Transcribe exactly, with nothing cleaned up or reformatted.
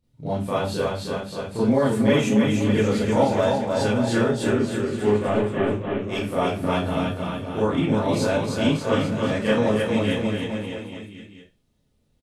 one five six. For more information, you can give us a call at seven zero zero, four five five, eight five nine nine or email us at e at